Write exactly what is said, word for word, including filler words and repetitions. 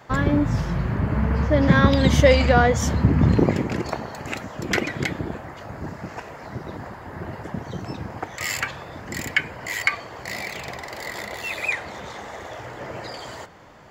So now I'm going to show you guys